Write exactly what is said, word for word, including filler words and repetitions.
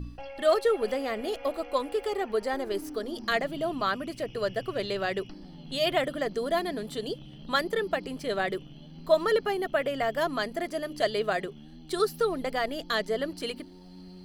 రోజూ ఉదయాన్నే ఒక కొంకికర్ర భుజాన వేసుకుని అడవిలో మామిడి చెట్టు వద్దకు వెళ్ళేవాడు. ఏడడుగుల దూరాన నుంచుని మంత్రం పఠించేవాడు. కొమ్మలపైన పడేలాగా మంత్రజలం చల్లేవాడు. చూస్తూ ఉండగానే ఆ జలం చిలికి